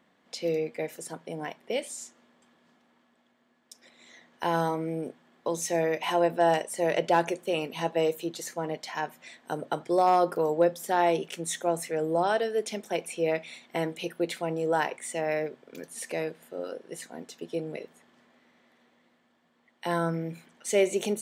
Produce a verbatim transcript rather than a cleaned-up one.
to go for something like this. Um, also, however, so a darker theme, however, if you just wanted to have um, a blog or a website, you can scroll through a lot of the templates here and pick which one you like. So let's go for this one to begin with. Um, so as you can